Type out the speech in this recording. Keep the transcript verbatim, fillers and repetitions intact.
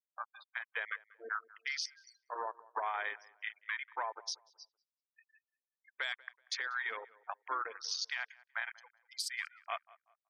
of this pandemic, where cases are on the rise in many provinces. Quebec, Ontario, Alberta, Saskatchewan, Manitoba, B C, uh,